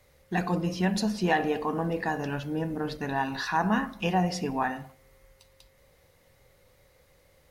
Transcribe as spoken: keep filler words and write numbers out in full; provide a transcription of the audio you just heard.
La condición social y económica de los miembros de la aljama era desigual.